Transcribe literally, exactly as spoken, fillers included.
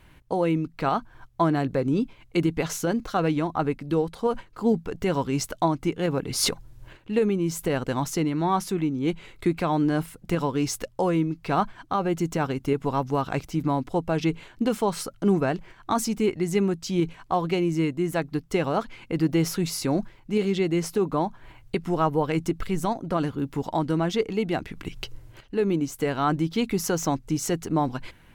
O M K en Albanie et des personnes travaillant avec d'autres groupes terroristes anti-révolution. Le ministère des Renseignements a souligné que quarante-neuf terroristes O M K avaient été arrêtés pour avoir activement propagé de fausses nouvelles, incité les émeutiers à organiser des actes de terreur et de destruction, dirigé des slogans et pour avoir été présents dans les rues pour endommager les biens publics. Le ministère a indiqué que soixante-dix-sept membres